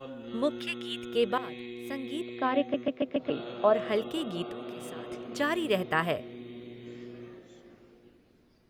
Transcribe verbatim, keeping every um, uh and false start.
मुख्य गीत के बाद संगीत कार्यक्रम और हल्के गीतों के साथ जारी रहता है।